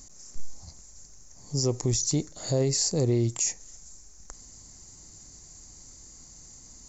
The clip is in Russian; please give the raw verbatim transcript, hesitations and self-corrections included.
запусти айс рейч